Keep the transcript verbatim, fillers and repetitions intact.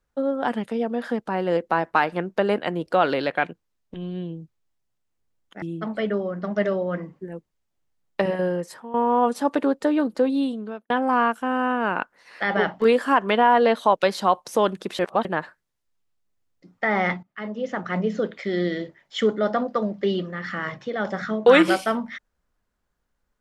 เอออันนั้นก็ยังไม่เคยไปเลยไปไปงั้นไปเล่นอันนี้ก่อนเลยแล้วกันอืมดีต้องไปโดนต้องไปโดนแล้วเออชอบชอบไปดูเจ้าหยงเจ้าหญิงแบบน่ารักอ่ะอุแต่แบบ๊ยขาดไม่ได้เลยขอไปช็อปโซนกิฟต์ช็อปนะแต่อันที่สำคัญที่สุดคือชุดเราต้องตรงธีมนะคะที่เราจะเข้าปาอุ๊ยร์คเราต้อง